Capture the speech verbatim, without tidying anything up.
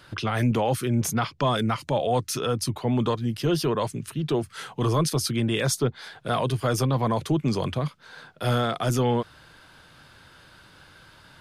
kleinen Dorf ins Nachbar, in Nachbarort äh, zu kommen und dort in die Kirche oder auf den Friedhof oder sonst was zu gehen. Der erste äh, autofreie Sonntag war noch Totensonntag. Äh, also